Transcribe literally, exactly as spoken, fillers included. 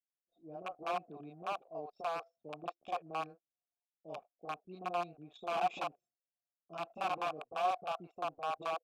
we are not going to remove ourselves from this treadmill of continuing resolutions until we have a bipartisan budget